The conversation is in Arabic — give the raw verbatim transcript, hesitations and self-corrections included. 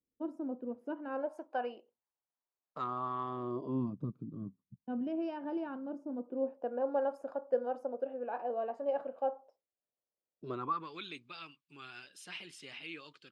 مرسى مطروح صح؟ إحنا على نفس الطريق. آه، آه أعتقد آه. طب ليه هي غالية عن مرسى مطروح؟ طب ما هُم نفس خط مرسى مطروح بالع والّا عشان هي آخر خط؟ ما أنا بقى باقول لِك بقى ما ساحل سياحية أكتر.